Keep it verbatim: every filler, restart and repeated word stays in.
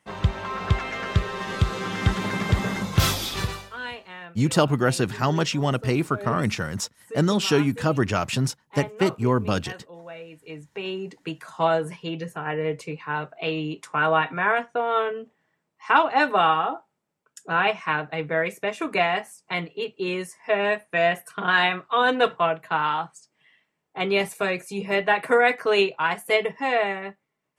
You tell Progressive how much you want to pay for car insurance, and they'll show you coverage options that fit your budget. Always is Bede because he decided to have a Twilight marathon. However, I have a very special guest, and it is her first time on the podcast. And yes, folks, you heard that correctly. I said her.